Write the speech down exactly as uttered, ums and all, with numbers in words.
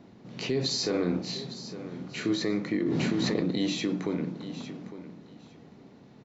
Keith Simmons, Choo Seng Quee, and Yee Siew Pun.